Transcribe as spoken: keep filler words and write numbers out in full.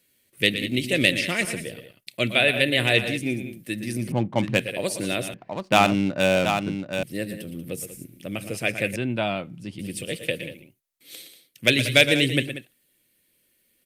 wenn eben nicht der Mensch scheiße wäre. Und weil, wenn ihr halt diesen, diesen Punkt komplett außen lasst, dann, äh, dann, äh, ja, was, dann macht das halt keinen Sinn, da sich irgendwie zu rechtfertigen. Weil ich, weil wenn ich mit